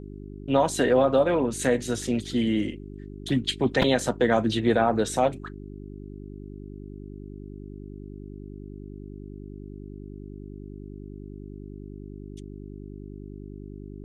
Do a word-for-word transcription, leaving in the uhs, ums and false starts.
Nossa, eu adoro séries assim que, que tipo, tem essa pegada de virada, sabe?